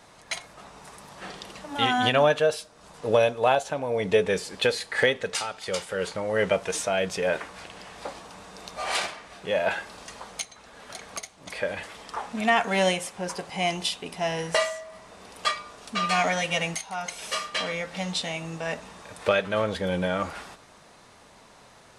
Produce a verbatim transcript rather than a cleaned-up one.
Come on. You, you know what, Jess? When last time when we did this, just create the top seal first. Don't worry about the sides yet. Yeah. Okay. You're not really supposed to pinch because you're not really getting puff or you're pinching, but... But no one's gonna know.